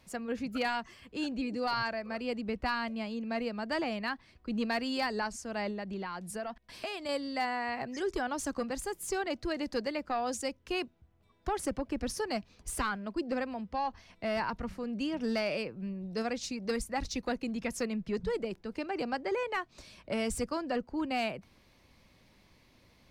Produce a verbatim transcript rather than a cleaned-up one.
Siamo riusciti a individuare Maria di Betania in Maria Maddalena, quindi Maria, la sorella di Lazzaro. E nel, nell'ultima nostra conversazione tu hai detto delle cose che forse poche persone sanno, quindi dovremmo un po' eh, approfondirle e mh, dovresti, dovresti darci qualche indicazione in più. Tu hai detto che Maria Maddalena, eh, secondo alcune